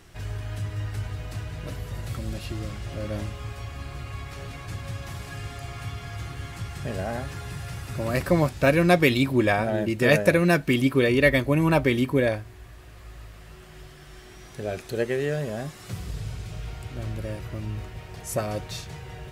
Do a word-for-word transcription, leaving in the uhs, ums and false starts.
Không là siêu rồi đâu. Mira. Como es como estar en una película, ah, literal estar en una película, ir a Cancún en una película. De la altura que dio ya, ¿eh? Andrea con Savage.